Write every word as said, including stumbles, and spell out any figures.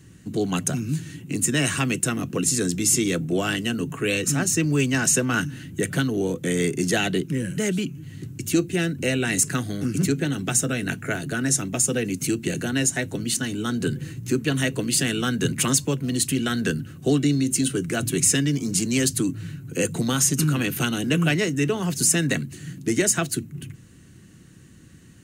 matter. In today, how many time politicians be say, boy, and no craze, has same way, ya sema, ya can wo a jade. There be Ethiopian Airlines come home, Ethiopian ambassador in Accra, Ghana's ambassador in Ethiopia, Ghana's High Commissioner in London, Ethiopian High Commissioner in London, Transport Ministry London, holding meetings with Gatwick, sending engineers to uh, Kumasi to come and find out. And they don't have to send them; they just have to